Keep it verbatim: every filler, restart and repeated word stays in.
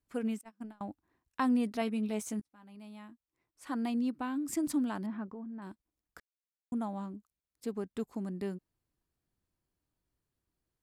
फोरनि जाहोनाव आंनि ड्राइभिं लाइसेन्स बानायनाया सान्नायनि बांसिन सम लानो हागौ होन्ना खोनानायनि उनाव आं जोबोद दुखु मोनदों।